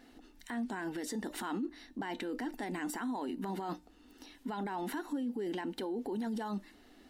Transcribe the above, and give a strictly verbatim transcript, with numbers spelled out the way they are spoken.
an toàn vệ sinh thực phẩm, bài trừ các tệ nạn xã hội, vân vân. Vận động phát huy quyền làm chủ của nhân dân,